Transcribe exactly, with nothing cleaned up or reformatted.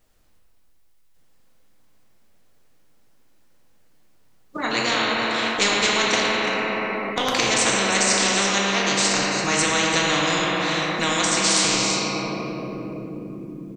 Ah, legal. Eu, eu até coloquei essa The Last Kingdom na minha lista, mas eu ainda não, não assisti.